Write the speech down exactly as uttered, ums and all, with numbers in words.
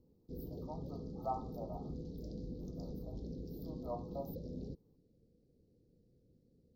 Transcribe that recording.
Secondo Sandra, invece, studiò